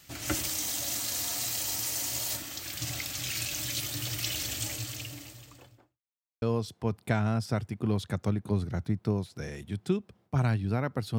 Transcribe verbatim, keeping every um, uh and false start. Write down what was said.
Podcasts, artículos católicos gratuitos de YouTube para ayudar a personas